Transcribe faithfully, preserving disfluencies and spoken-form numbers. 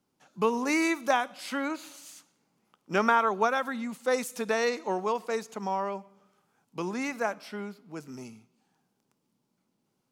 Believe that truth, no matter whatever you face today or will face tomorrow. Believe that truth with me.